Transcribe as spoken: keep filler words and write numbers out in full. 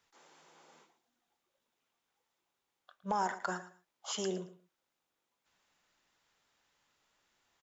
марка фильм